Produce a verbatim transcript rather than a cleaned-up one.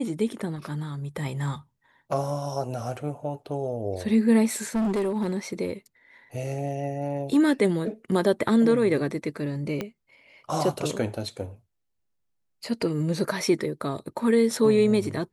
ージできたのかなみたいな、ああ、なるほど。それぐらい進んでるお話で、へえ。今でも、え、まあだってアンドロイドうん。が出てくるんで、ちょああ、確かっと、に確かに。ちょっと難しいというか、これそういうイうんうん。メージで合っ